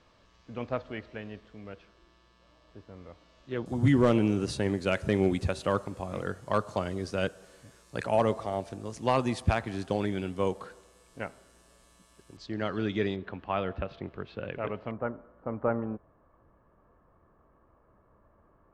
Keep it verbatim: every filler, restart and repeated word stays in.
You don't have to explain it too much, this number. Yeah, we run into the same exact thing when we test our compiler, our Clang, is that like autoconf, and a lot of these packages don't even invoke. Yeah. And so you're not really getting compiler testing per se. Yeah, but, but sometimes sometime in